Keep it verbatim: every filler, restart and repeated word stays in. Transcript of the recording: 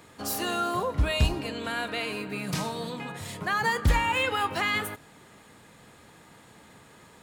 To bringing my baby home. Not a day will pass.